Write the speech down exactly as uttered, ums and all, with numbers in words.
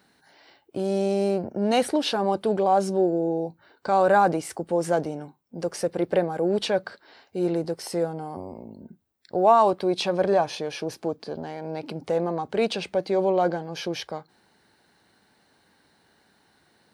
I ne slušamo tu glazbu kao radijsku pozadinu dok se priprema ručak ili dok si ono u autu i čavrljaš još usput ne, nekim temama pričaš pa ti ovo lagano šuška.